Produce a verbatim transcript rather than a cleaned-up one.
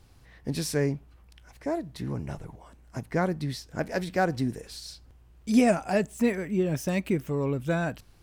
and just say, I've got to do another one. I've got to do, I've, I've just got to do this. Yeah, I think, you know, thank you for all of that.